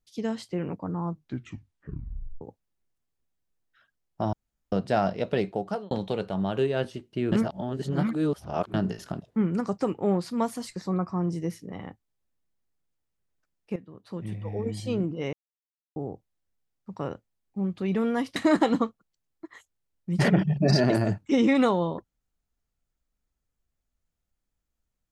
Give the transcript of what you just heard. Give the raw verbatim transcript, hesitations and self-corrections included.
引き出してるのかなってちょっと。あ、じゃあやっぱりこう角の取れた丸い味っていうさ、同じ中要素なんですかね。うん、なんか多分まさしくそんな感じですね。けどそうちょっと美味しいんで、こうなんか本当いろんな人があのめちゃめちゃ美味しいっていうのを